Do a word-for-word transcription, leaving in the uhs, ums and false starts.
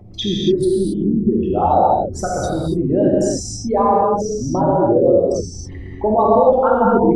Um texto invejável, sacações brilhantes, piadas maravilhosas. Como ator, Ana Rodrigues